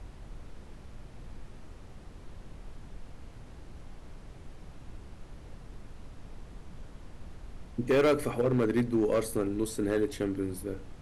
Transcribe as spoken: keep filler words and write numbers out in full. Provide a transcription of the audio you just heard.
انت ايه رايك في حوار مدريد وارسنال نص نهائي الشامبيونز ده؟